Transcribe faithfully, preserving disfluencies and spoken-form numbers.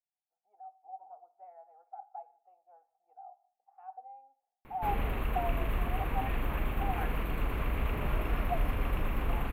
you know, told them what was there. They were trying to fight and things are, you know, happening. Um,